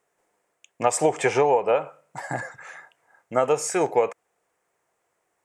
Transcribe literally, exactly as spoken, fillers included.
На слух тяжело, да? Надо ссылку от